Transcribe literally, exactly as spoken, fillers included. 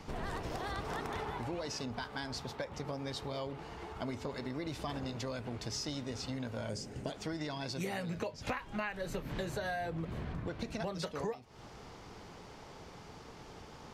We've always seen Batman's perspective on this world, and we thought it'd be really fun and enjoyable to see this universe, but through the eyes of... Yeah, we've got Batman as a... As, um, We're picking up one the story...